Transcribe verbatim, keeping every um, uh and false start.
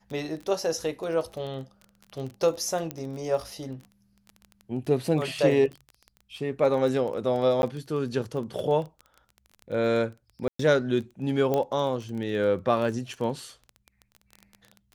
Mais toi, ça serait quoi, genre, ton, ton top cinq des meilleurs films Mon top cinq, all je time? sais je sais pas, attends, vas-y, on, attends, on va, on va plutôt dire top trois. Euh, moi, déjà, le numéro un, je mets euh, Parasite, je pense.